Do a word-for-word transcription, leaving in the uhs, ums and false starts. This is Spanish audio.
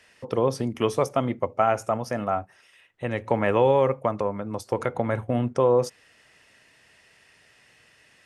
Otros, incluso hasta mi papá, estamos en la, en el comedor cuando me- nos toca comer juntos.